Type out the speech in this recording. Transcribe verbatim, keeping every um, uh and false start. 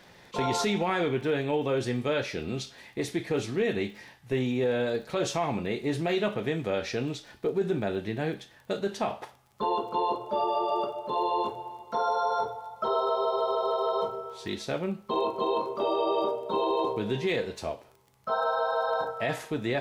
So you see why we were doing all those inversions. It's because really the uh, close harmony is made up of inversions, but with the melody note at the top. C seven with the G at the top. F with the F